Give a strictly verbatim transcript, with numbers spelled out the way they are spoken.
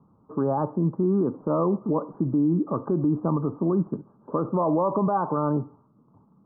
reacting to? If so, what should be or could be some of the solutions? First of all, welcome back, Ronnie.